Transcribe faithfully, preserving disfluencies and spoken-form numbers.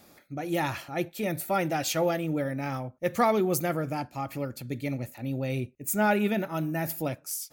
But yeah, I can't find that show anywhere now. It probably was never that popular to begin with anyway. It's not even on Netflix.